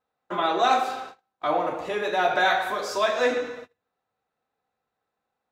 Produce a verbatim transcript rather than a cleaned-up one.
To my left, I want to pivot that back foot slightly.